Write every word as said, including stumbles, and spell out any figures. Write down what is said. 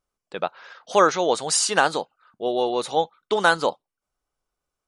对吧？或者说我从西南走，我我我从东南走，